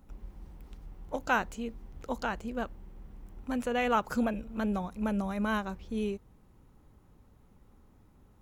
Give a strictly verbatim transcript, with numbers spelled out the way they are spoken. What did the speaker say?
โอกาสที่โอกาสที่แบบมันจะได้รับคือมันมันน้อยมันน้อยมากอะพี่